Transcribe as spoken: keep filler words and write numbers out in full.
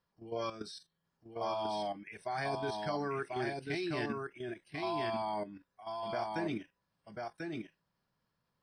was was um, if I had this um, color if in I had a this can, color in a can um, about thinning it about thinning it.